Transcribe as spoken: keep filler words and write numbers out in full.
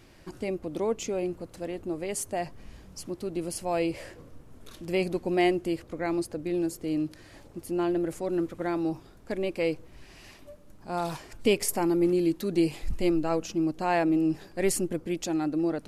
Na tem področju in kot verjetno veste, smo tudi v svojih dveh dokumentih, programu stabilnosti in nacionalnem reformnem programu, kar nekaj uh, teksta namenili tudi tem davčnim utajam in res sem prepričana, da mora